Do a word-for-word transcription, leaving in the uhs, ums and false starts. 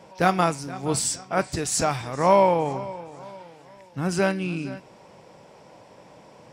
دم از وسعت صحرا نزنید.